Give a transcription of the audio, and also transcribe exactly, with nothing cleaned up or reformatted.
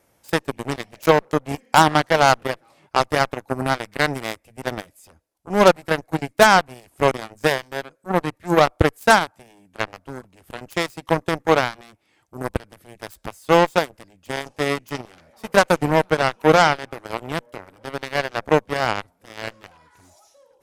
sette duemiladiciotto di Ama Calabria al Teatro Comunale Grandinetti di Lamezia. Un'ora di tranquillità di Florian Zeller, uno dei più apprezzati drammaturghi francesi contemporanei, un'opera definita spassosa, intelligente e geniale. Si tratta di un'opera corale dove ogni attore deve legare la propria arte agli altri.